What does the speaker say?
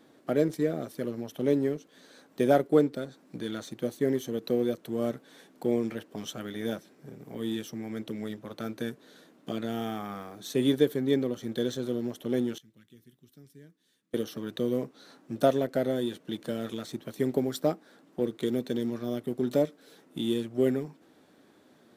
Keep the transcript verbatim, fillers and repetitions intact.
transparencia hacia los mostoleños, de dar cuentas de la situación y sobre todo de actuar con responsabilidad. Hoy es un momento muy importante para seguir defendiendo los intereses de los mostoleños en cualquier circunstancia, pero sobre todo dar la cara y explicar la situación como está, porque no tenemos nada que ocultar y es bueno